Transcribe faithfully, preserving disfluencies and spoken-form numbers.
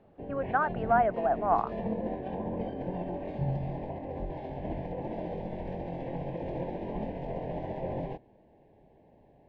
he would not be liable at law.